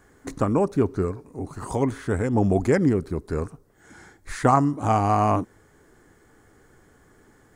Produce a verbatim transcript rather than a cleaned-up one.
קטנות יותר, וככל שהן הומוגניות יותר, שם ה...